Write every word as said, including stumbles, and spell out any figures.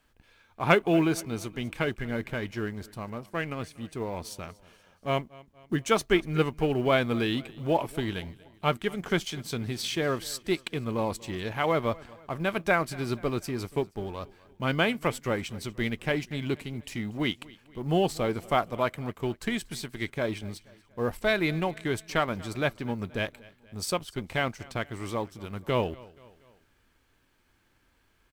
I hope all listeners have been coping okay during this time. That's very nice of you to ask, Sam. Um, we've just beaten Liverpool away in the league. What a feeling. I've given Christensen his share of stick in the last year. However, I've never doubted his ability as a footballer. My main frustrations have been occasionally looking too weak, but more so the fact that I can recall two specific occasions where a fairly innocuous challenge has left him on the deck and the subsequent counter-attack has resulted in a goal.